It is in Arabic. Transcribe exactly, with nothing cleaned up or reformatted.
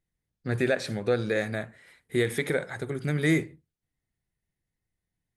ما تقلقش، الموضوع اللي احنا، هي الفكره هتاكل وتنام ليه؟